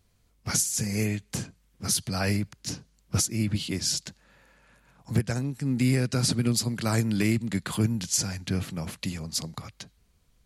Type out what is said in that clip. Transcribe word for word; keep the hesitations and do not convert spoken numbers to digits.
was zählt, was bleibt, was ewig ist. Und wir danken dir, dass wir mit unserem kleinen Leben gegründet sein dürfen auf dir, unserem Gott.